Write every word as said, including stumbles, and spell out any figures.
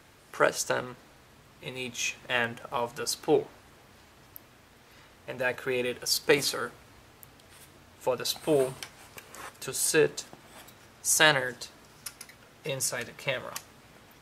press them in each end of the spool. And that created a spacer for the spool to sit centered inside the camera.